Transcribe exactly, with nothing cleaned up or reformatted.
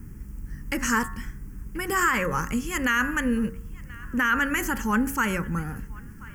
ไอ้พัดไม่ได้วะไอ้เหี้ยน้ำมันน้ำมันไม่สะท้อนไฟออกมา